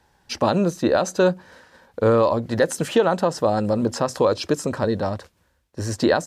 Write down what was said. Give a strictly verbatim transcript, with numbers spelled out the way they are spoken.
Spannend ist die erste, äh, die letzten vier Landtagswahlen waren mit Zastrow als Spitzenkandidat. Das ist die erste